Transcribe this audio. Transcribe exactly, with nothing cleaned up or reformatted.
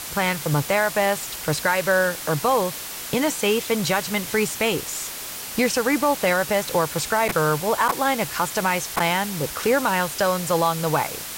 Plan from a therapist, prescriber, or both in a safe and judgment-free space. Your Cerebral therapist or prescriber will outline a customized plan with clear milestones along the way.